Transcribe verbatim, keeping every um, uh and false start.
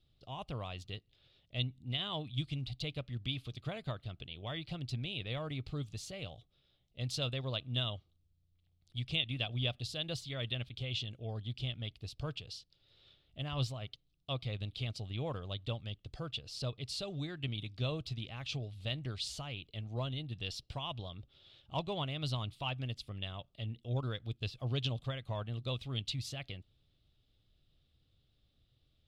authorized it. And now you can t- take up your beef with the credit card company. Why are you coming to me? They already approved the sale. And so they were like, no, you can't do that. Well, you have to send us your identification or you can't make this purchase. And I was like, okay, then cancel the order. Like, don't make the purchase. So it's so weird to me to go to the actual vendor site and run into this problem. I'll go on Amazon five minutes from now and order it with this original credit card, and it'll go through in two seconds.